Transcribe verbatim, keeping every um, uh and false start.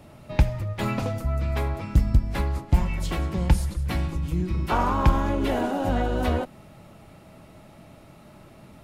At your best, you are love.